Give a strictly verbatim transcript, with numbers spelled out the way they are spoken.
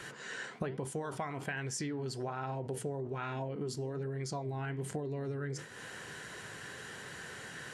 Like before Final Fantasy, it was WoW. Before WoW, it was Lord of the Rings Online. Before Lord of the Rings...